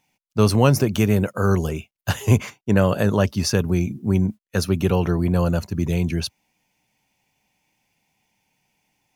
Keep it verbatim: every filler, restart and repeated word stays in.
those ones that get in early, you know, and like you said, we, we, as we get older, we know enough to be dangerous.